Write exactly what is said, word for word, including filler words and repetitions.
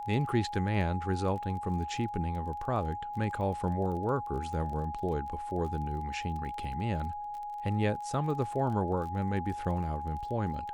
The increased demand resulting from the cheapening of a product may call for more workers than were employed before the new machinery came in, and yet some of the former workmen may be thrown out of employment.